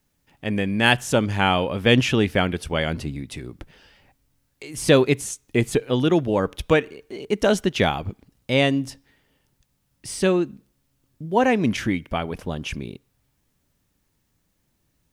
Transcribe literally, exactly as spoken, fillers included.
And then that somehow eventually found its way onto YouTube. So it's it's a little warped, but it does the job. And so what I'm intrigued by with Lunch Meat